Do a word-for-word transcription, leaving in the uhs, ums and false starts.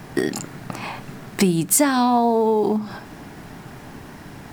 比较